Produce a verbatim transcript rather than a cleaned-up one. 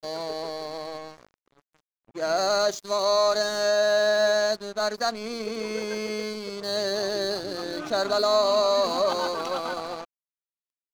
گشت بر زمین کربلا